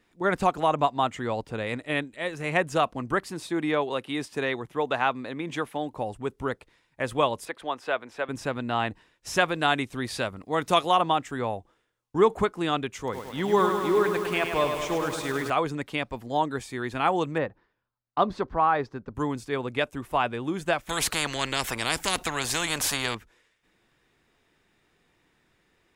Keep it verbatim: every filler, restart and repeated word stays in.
We're going to talk a lot about Montreal today. And, and as a heads up, when Brick's in studio like he is today, we're thrilled to have him. It means your phone calls with Brick as well. It's six one seven, seven seven nine, seven nine three seven. We're going to talk a lot of Montreal. Real quickly on Detroit. You were you were in the camp of shorter series. I was in the camp of longer series. And I will admit, I'm surprised that the Bruins were able to get through five. They lose that first game one nothing. And I thought the resiliency of